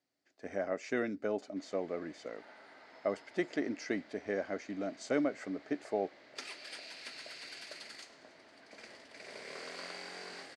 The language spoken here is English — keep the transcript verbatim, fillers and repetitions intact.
to hear how Shirin built and sold Oriso. I was particularly intrigued to hear how she learnt so much from the pitfall